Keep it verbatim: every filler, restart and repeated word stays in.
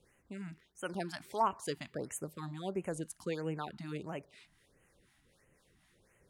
Mm. Sometimes it flops if it breaks the formula because it's clearly not doing, like,